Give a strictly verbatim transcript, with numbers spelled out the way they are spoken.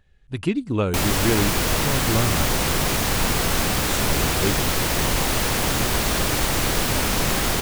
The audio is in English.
The giddy globe is really quite large.